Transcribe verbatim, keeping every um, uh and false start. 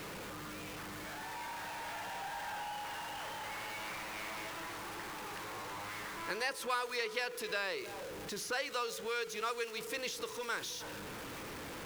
And that's why we are here today, to say those words. You know, when we finish the Chumash,